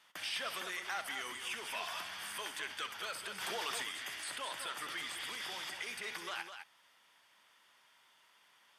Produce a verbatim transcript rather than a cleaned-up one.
Chevrolet Aveo Yuva, voted the best in quality, starts at rupees three point eight eight lakh.